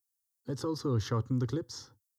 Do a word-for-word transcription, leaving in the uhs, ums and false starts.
Let's also shorten the clips.